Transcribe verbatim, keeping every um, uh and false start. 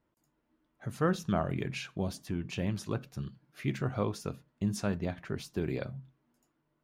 Her first marriage was to James Lipton, future host of "Inside the Actors Studio".